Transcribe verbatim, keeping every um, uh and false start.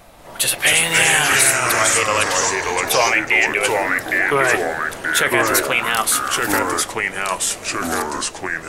Which is a pain in the ass. So I hate electrical. So I'll make Dan do it. Go ahead. Check out this clean house. Check out this clean house. Check out this clean house.